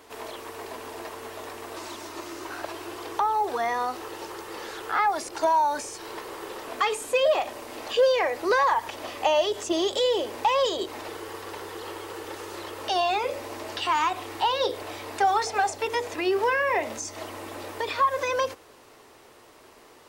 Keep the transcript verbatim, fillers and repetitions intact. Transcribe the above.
Oh, well, I was close. I see it. Here, look. A T E, eight. In, cat, eight. Those must be the three words. But how do they make